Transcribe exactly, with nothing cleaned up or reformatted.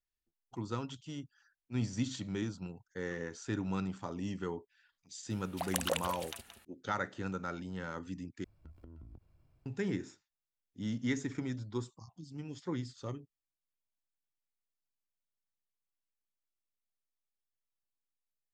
conclusão de que não existe mesmo é, ser humano infalível, acima do bem e do mal, o cara que anda na linha a vida inteira. Não tem esse. E, e esse filme de Dois Papas me mostrou isso, sabe?